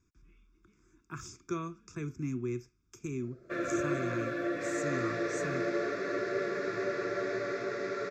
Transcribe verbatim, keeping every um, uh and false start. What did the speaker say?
Allgo, clewdnewydd, cyw, chaeau, suo, sef.